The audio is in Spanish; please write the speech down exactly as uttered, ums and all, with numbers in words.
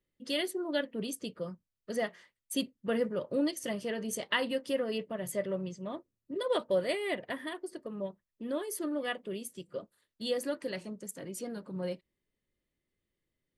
quieres un lugar turístico. O sea, si, por ejemplo, un extranjero dice, ay, yo quiero ir para hacer lo mismo, no va a poder. Ajá, justo como no es un lugar turístico. Y es lo que la gente está diciendo, como de,